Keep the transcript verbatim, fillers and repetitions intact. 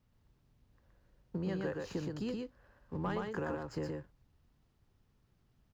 мега щенки в майнкрафте